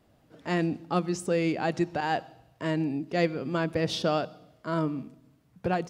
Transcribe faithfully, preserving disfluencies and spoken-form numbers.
And obviously I did that and gave it my best shot, um, but I